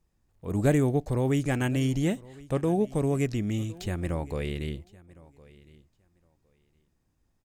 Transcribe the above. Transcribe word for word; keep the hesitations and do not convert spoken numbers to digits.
Ũrugarĩ ũgũkorwo wĩigananĩirie tondũ ũgũkorwo gĩthimi kĩa mĩrongo ĩrĩ.